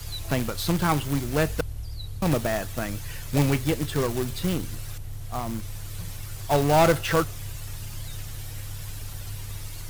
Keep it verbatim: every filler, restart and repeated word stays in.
thing, but sometimes we let them become a bad thing when we get into a routine. Um, a lot of church